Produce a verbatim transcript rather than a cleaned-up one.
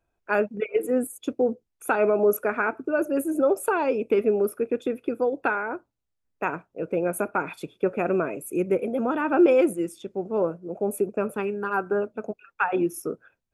Às vezes, tipo, sai uma música rápido, às vezes não sai. Teve música que eu tive que voltar. Tá, eu tenho essa parte, o que que eu quero mais? E, de- e demorava meses, tipo, pô, não consigo pensar em nada pra completar isso.